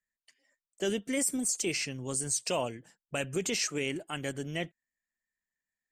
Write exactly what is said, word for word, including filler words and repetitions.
The replacement station was installed by British Rail under the Network